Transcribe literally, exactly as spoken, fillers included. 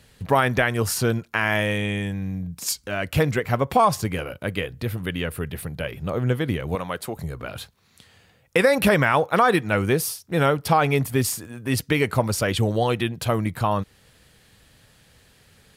Bryan Danielson and uh, Kendrick have a pass together. Again, different video for a different day. Not even a video. What am I talking about? It then came out, and I didn't know this, you know, tying into this this bigger conversation. Well, why didn't Tony Khan